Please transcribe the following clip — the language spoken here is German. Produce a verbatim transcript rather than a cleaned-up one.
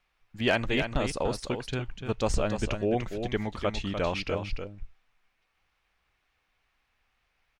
Wie ein Redner es ausdrückte, wird das eine Bedrohung für die Demokratie darstellen.